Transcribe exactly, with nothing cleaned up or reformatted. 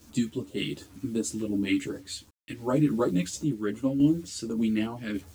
duplicate this little matrix and write it right next to the original one so that we now have